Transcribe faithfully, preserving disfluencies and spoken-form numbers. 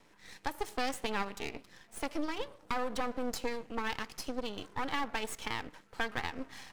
That's the first thing I would do. Secondly, I would jump into my activity on our Basecamp program.